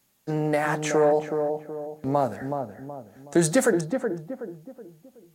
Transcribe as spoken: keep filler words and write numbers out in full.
natural, natural mother. mother. There's different, different, different, different, different